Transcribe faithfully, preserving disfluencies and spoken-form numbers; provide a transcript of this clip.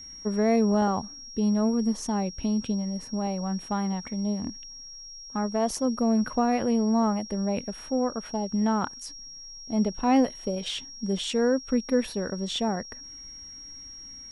Very well, being over the side painting in this way one fine afternoon, our vessel going quietly along at the rate of four or five knots, and a pilot fish, the sure precursor of a shark.